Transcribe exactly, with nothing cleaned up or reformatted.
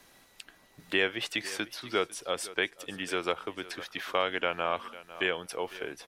Der wichtigste Zusatzaspekt in dieser Sache betrifft die Frage danach, wer uns auffällt.